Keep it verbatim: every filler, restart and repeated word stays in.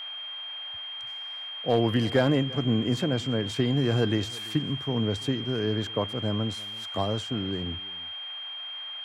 og ville gerne ind på den internationale scene. Jeg havde læst film på universitetet, og jeg vidste godt, hvordan man skræddersyede en